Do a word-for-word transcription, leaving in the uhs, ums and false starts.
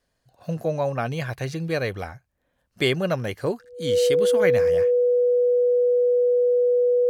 हंकंआव नानि हाथाइजों बेरायब्ला बे मोनामनायखौ इसेबो सहायनो हाया।